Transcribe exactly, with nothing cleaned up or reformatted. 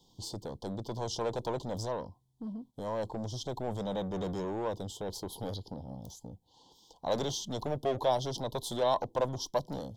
to, tak by to toho člověka tolik nevzalo. Mm-hmm. Jo, jako můžeš někomu vynadat do debilu a ten člověk se usměje a řekne, no jasně. Ale když někomu poukážeš na to, co dělá opravdu špatně,